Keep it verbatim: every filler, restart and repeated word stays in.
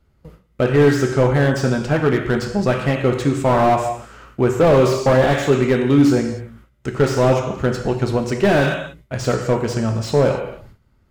But here's the coherence and integrity principles. I can't go too far off with those, or I actually begin losing the Christological principle, because once again, I start focusing on the soil.